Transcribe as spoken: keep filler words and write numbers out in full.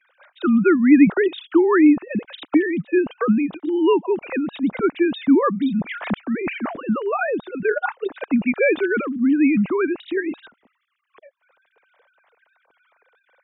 Some of the really great stories and experiences from these local Kansas City coaches who are being transformational in the lives of their athletes. I think you guys are going to really enjoy this series.